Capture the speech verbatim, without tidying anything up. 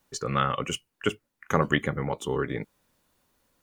based on that, or just just kind of recapping what's already in.